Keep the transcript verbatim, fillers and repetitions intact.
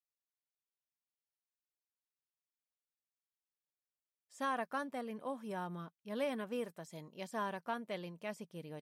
Saara Kantellin ohjaama ja Leena Virtasen ja Saara Kantellin käsikirjoittama